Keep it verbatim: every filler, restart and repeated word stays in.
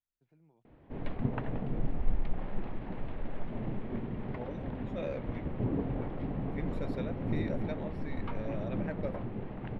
والله في في مسلسلات، في افلام قصدي، آه، انا بحب